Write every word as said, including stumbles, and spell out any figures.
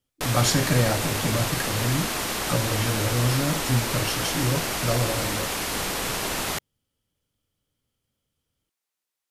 Va ser creat automàticament amb la generosa intercessió de la Verge.